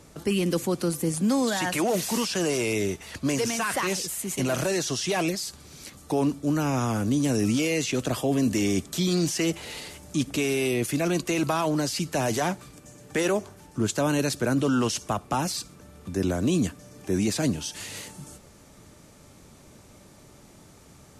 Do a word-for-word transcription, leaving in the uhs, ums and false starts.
pidiendo fotos desnudas. Sí, que hubo un cruce de mensajes, de mensajes sí, en las redes sociales con una niña de diez y otra joven de quince, y que finalmente él va a una cita allá, pero lo estaban era esperando los papás de la niña de diez años.